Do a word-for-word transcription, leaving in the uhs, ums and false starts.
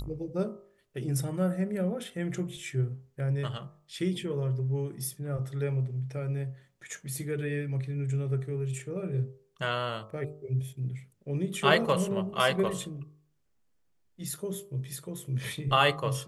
Avrupa'da da ya insanlar hem yavaş hem çok içiyor. Yani Aha. şey içiyorlardı, bu ismini hatırlayamadım. Bir tane küçük bir sigarayı makinenin ucuna takıyorlar, içiyorlar ya. Ha. Belki görmüşsündür. Onu içiyorlar ama Aykos mu? normal sigara Aykos. için iskos mu piskos mu bir şey. Aykos.